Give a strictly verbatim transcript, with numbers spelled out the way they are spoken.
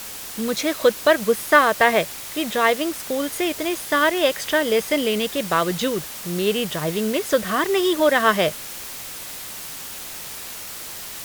मुझे खुद पर गुस्सा आता है कि ड्राइविंग स्कूल से इतने सारे एक्स्ट्रा लेसन लेने के बावजूद मेरी ड्राइविंग में सुधार नहीं हो रहा है।